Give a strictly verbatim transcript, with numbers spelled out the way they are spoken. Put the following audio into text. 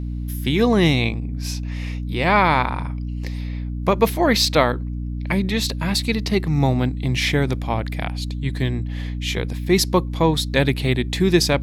feelings. Yeah. But before I start, I just ask you to take a moment and share the podcast. You can share the Facebook post dedicated to this episode